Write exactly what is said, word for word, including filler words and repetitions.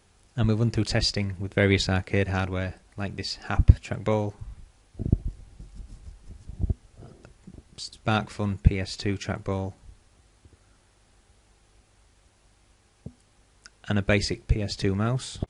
and we've run through testing with various arcade hardware like this H A P trackball, SparkFun P S two trackball, and a basic P S two mouse.